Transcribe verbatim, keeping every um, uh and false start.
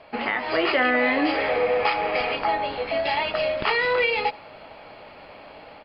Halfway done.